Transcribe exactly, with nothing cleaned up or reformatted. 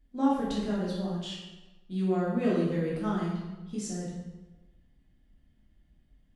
Lawford took out his watch. "You are really very kind," he said.